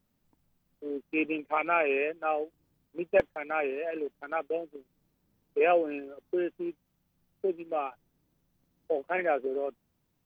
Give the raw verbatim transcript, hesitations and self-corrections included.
ဟိုစီတင်ဌာနရဲ့နောက်မိသက်ဌာနရဲ့အဲ့လိုဌာနပေါင်းစုတရားဝင်အဖွဲ့အစည်းပြည်မှပေါ်ခိုင်းတာဆိုတော့